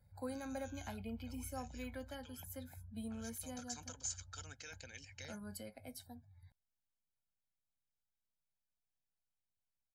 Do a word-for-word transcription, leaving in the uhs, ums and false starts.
कोई नंबर अपनी आइडेंटिटी से ऑपरेट होता है तो सिर्फ बी इनवर्स लिया जाता है बस फक्रنا كده كان ايه الحكايه और हो जाएगा एच वन।